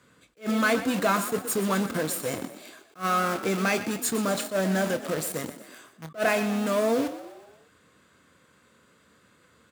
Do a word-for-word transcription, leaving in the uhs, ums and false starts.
It might be gossip to one person. Uh, it might be too much for another person. But I know